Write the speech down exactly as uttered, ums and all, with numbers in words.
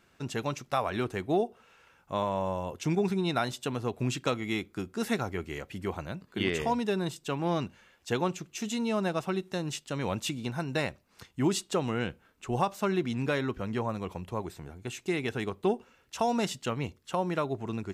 재건축 다 완료되고 어, 준공 승인이 난 시점에서 공시 가격이 그 끝의 가격이에요. 비교하는. 그리고 예. 처음이 되는 시점은 재건축 추진위원회가 설립된 시점이 원칙이긴 한데 이 시점을 조합 설립 인가일로 변경하는 걸 검토하고 있습니다. 그러니까 쉽게 얘기해서 이것도 처음의 시점이 처음이라고 부르는 그